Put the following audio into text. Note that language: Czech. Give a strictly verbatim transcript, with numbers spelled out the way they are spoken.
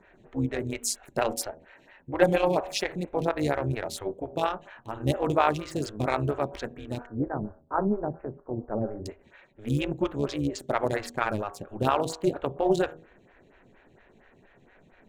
Půjde nic v telce. Bude milovat všechny pořady Jaromíra Soukupa a neodváží se z Barrandova přepínat jinam, ani na Českou televizi. Výjimku tvoří zpravodajská relace Události, a to pouze